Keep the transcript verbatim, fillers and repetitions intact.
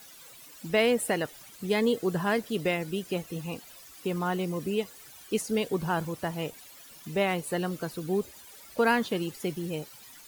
बै self यानी उधार की बै भी कहते हैं कि माल मुबीह इसमें उधार होता है। बै सलम का सबूत कुरान शरीफ से भी है।